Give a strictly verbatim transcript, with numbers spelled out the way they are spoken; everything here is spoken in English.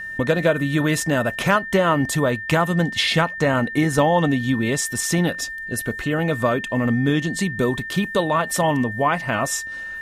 We're going to go to the U S now. The countdown to a government shutdown is on in the U S. The Senate is preparing a vote on an emergency bill to keep the lights on in the White House